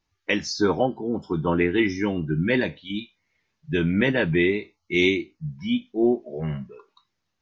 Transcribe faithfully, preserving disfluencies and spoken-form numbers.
Elle se rencontre dans les régions de Melaky, de Menabe et d'Ihoronde.